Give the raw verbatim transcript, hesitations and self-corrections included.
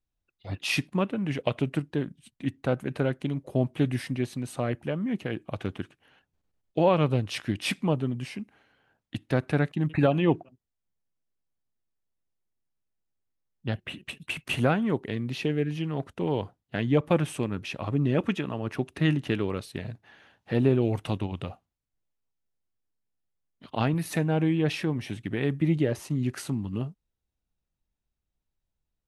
Ya çıkmadan düş Atatürk de İttihat ve Terakki'nin komple düşüncesini sahiplenmiyor ki Atatürk. O aradan çıkıyor. Çıkmadığını düşün. İttihat Terakki'nin planı yok. Ya pi- pi- pi- plan yok. Endişe verici nokta o. Yani yaparız sonra bir şey. Abi ne yapacaksın ama çok tehlikeli orası yani. Hele hele Orta Doğu'da. Aynı senaryoyu yaşıyormuşuz gibi. E biri gelsin yıksın bunu.